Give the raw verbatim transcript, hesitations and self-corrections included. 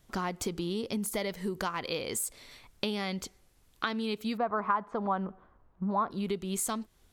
God to be instead of who God is. And I mean, if you've ever had someone want you to be something